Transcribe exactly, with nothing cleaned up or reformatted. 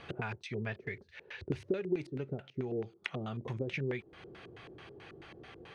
at your metrics. The third way to look at your um, conversion rate